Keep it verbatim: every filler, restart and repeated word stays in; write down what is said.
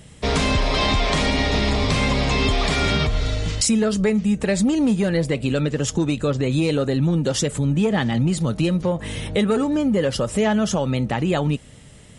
Si los veintitrés mil millones de kilómetros cúbicos de hielo del mundo se fundieran al mismo tiempo, el volumen de los océanos aumentaría únicamente